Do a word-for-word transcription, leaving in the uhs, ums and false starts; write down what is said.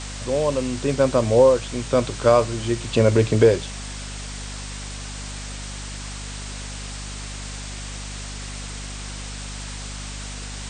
dona, não tem tanta morte, não tem tanto caso do jeito que tinha na Breaking Bad.